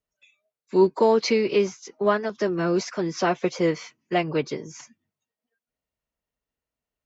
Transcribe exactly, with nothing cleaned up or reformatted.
Fukotu is one of the most conservative languages.